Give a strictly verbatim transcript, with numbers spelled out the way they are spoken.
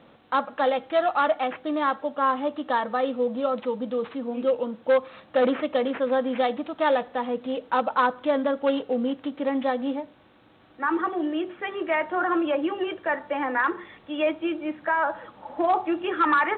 अब कलेक्टर और एसपी ने आपको कहा है कि कार्रवाई होगी और जो भी दोषी होंगे उनको कड़ी से कड़ी सजा दी जाएगी, तो क्या लगता है कि अब आपके अंदर कोई उम्मीद की किरण जागी है? मैम हम उम्मीद से ही गए थे और हम यही उम्मीद करते हैं मैम कि ये चीज इसका हो, क्योंकि हमारे